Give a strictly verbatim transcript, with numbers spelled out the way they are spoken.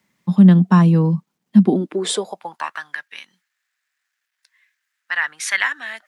ako ng payo na buong puso ko pong tatanggapin. Maraming salamat.